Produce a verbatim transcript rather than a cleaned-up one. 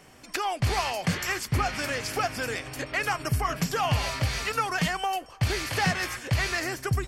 Gon' brawl, it's president's resident, and I'm the first dog. You know the M O, P status, in the history